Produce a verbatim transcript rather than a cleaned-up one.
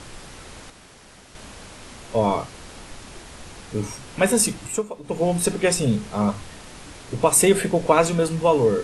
Ó, eu, mas assim, se eu, eu tô falando pra você porque assim, a, o passeio ficou quase o mesmo valor.